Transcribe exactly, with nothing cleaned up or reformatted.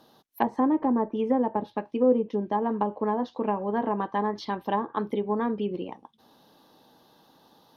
Façana que matisa la perspectiva horitzontal amb balconades corregudes rematant el xamfrà amb tribuna envidriada.